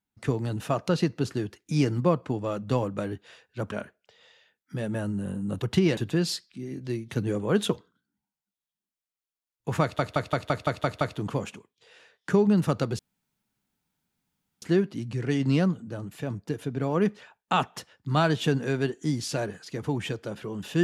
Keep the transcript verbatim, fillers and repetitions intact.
kungen fattar sitt beslut enbart på vad Dahlberg rapporterar. Men, men naturligtvis, det kan ju ha varit så. Och fakt, fakt, fakt, fakt, fakt, fakt, fakt, faktum kvarstår. Kungen fattar beslut i gryningen den femte februari att marschen över Isar ska fortsätta från fyra